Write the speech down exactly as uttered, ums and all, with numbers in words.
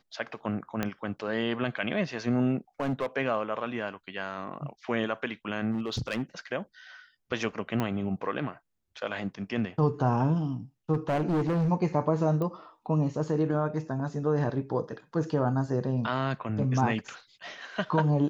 Exacto, con, con el cuento de Blancanieves, y hacen un cuento apegado a la realidad de lo que ya fue la película en los treinta, creo, pues yo creo que no hay ningún problema. O sea, la gente entiende. Total, total. Y es lo mismo que está pasando con esta serie nueva que están haciendo de Harry Potter, pues que van a hacer en, Ah, con en Snape. Max, con el,